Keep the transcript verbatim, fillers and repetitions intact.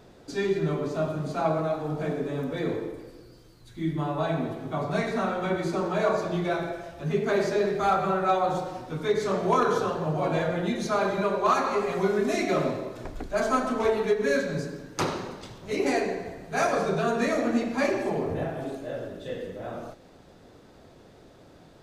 Decision over something, decide we're not going to pay the damn bill. Excuse my language, because next time it may be something else, and you got, and he pays seventy-five hundred dollars to fix some water, something or whatever, and you decide you don't like it, and we renege on it. That's not the way you do business. He had, that was the done deal when he paid for it. That was, that was a check and balance.